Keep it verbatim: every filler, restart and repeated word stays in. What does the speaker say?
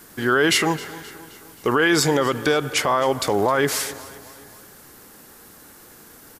transfiguration, the raising of a dead child to life,